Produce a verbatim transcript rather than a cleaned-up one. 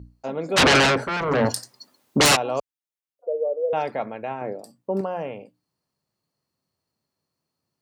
แล้วมันก็เกิดอะไรขึ้นเนาะด่าแล้วจะย้อนเวลากลับมาได้เหรอก็ไม่